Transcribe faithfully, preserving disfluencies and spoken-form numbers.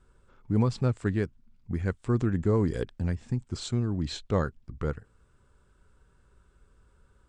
We must not forget we have further to go yet, and I think the sooner we start, the better.